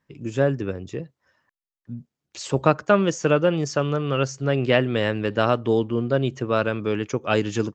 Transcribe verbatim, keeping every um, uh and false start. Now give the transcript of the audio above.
güzeldi bence. Sokaktan ve sıradan insanların arasından gelmeyen ve daha doğduğundan itibaren böyle çok ayrıcalıklı